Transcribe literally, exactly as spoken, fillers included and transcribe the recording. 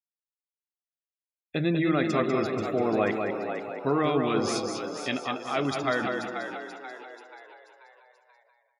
And then you and I talked about this before, like, like Burrow was, and I, I was tired of